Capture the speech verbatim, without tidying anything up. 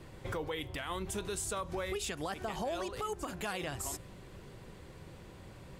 make a way down to the subway. We should let the Holy Poopa guide us.